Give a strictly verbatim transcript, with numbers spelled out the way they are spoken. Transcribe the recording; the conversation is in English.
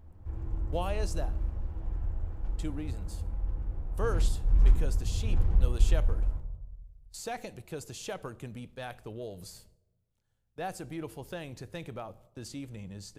Why is that? Two reasons. First, because the sheep know the shepherd. Second, because the shepherd can beat back the wolves. That's a beautiful thing to think about this evening, is